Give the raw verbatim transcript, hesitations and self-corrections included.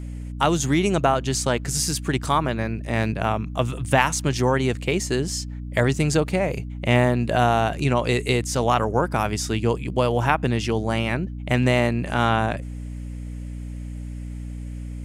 I was reading about just like, because this is pretty common, and, and um, a vast majority of cases, everything's okay. And, uh, you know, it, it's a lot of work, obviously. You'll, what will happen is you'll land, and then uh,